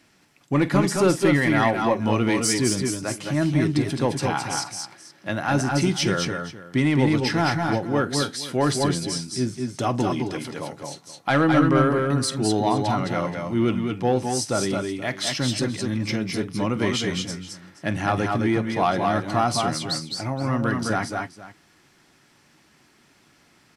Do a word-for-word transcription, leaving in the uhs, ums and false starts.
When it comes, when it comes to figuring, figuring out what motivates, motivates students, students, that can that be a difficult, difficult task. task. And, and as, as a teacher, teacher being able, being able to track, track what works, works for students, students is, is doubly, doubly difficult. difficult. I remember, I remember in school, school a long time ago, ago we, would we would both study, study extrinsic and intrinsic motivations and how and they how can be applied in our classrooms. classrooms. I don't remember exactly.